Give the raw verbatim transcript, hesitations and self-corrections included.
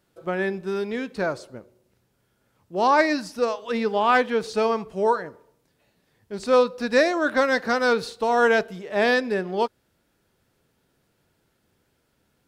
but into the New Testament. Why is the Elijah so important? And so today we're going to kind of start at the end and look